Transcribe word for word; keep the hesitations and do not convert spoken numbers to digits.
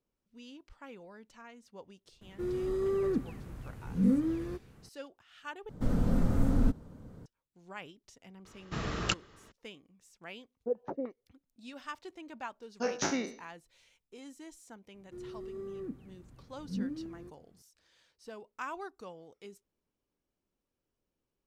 we prioritize what we can do and what's working for us. So how do we write, and I'm saying those things, right? You have to think about those right things as, is this something that's helping me move closer to my goals? So our goal is